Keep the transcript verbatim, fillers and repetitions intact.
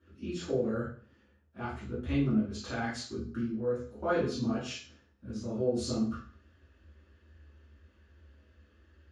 Each holder, after the payment of his tax, would be worth quite as much as the whole sum